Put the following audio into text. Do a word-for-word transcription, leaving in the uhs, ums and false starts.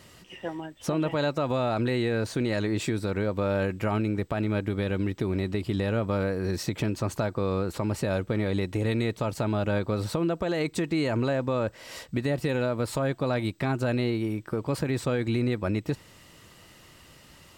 सबभन्दा पहिला त अब हामीले यो सुनिहाल्यो इस्युजहरू अब ड्राउनिङ पानीमा डुबेर मृत्यु हुनेदेखि लिएर अब शिक्षण संस्थाको समस्याहरू पनि अहिले धेरै नै चर्चामा रहेको छ। सबभन्दा पहिला एकचोटि हामीलाई अब विद्यार्थीहरू अब सहयोगको लागि कहाँ जाने, कसरी सहयोग लिने भन्ने त्यो